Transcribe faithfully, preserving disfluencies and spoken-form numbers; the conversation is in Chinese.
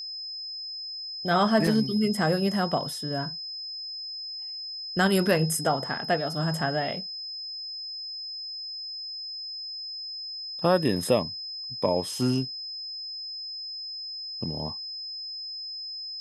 然后它就是冬天才用，因为它有保湿啊。然后你又不小心吃到它，代表说它擦在他在脸上保湿什么啊？